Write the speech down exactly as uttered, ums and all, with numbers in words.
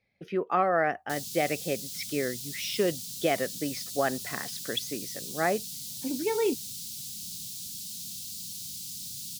If you are a, a dedicated skier, you should get at least one pass per season, right? I really